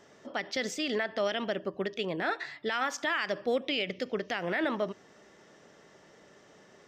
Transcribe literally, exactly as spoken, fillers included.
பச்சரிசி இல்லைனா துவரம் பருப்பு கொடுத்தீங்கன்னா லாஸ்ட்டாக அதை போட்டு எடுத்து கொடுத்தாங்கன்னா நம்ம